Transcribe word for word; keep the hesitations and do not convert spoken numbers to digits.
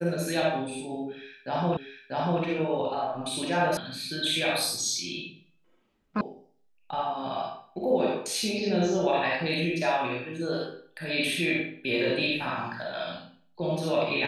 真的是要读书，然后然后就呃暑假的时候是需要实习，呃，不过我庆幸的是我还可以去交流，就是可以去别的地方可能工作一两